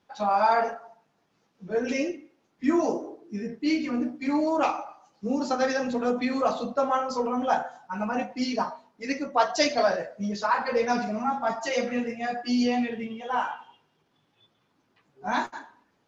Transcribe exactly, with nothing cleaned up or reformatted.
third welding pure இது p க்கு வந்து பியூரா நூறு சதவீதம் சொல்ற பியூரா சுத்தமானு சொல்றோம்ல அந்த மாதிரி p தான் இதுக்கு பச்சை கலர் நீங்க ஷார்ட்கட் என்ன வச்சுக்கணும்னா பச்சை எப்படி எழுதுவீங்க pa ன்னு எழுதுவீங்களா